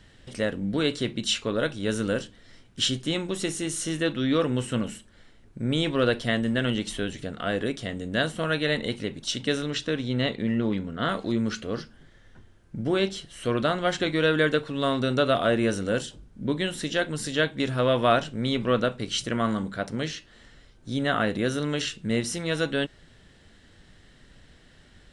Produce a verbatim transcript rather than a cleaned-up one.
Bu eke bitişik olarak yazılır. İşittiğim bu sesi siz de duyuyor musunuz? Mi burada kendinden önceki sözcükten ayrı, kendinden sonra gelen ekle bitişik yazılmıştır. Yine ünlü uyumuna uymuştur. Bu ek sorudan başka görevlerde kullanıldığında da ayrı yazılır. Bugün sıcak mı sıcak bir hava var. Mi burada pekiştirme anlamı katmış. Yine ayrı yazılmış. Mevsim yaza dön